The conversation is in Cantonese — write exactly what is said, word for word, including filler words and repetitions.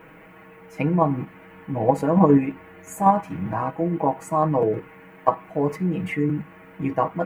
請問我想去沙田亞公角山路突破青年村要搭乜